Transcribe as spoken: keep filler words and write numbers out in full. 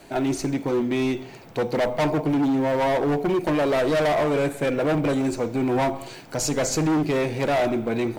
ani sindi ko be to tra panko ko ni wa o ko mi ko la ya la awre fe la bam bla yin so dunu wa kasika selin ke hera ani badin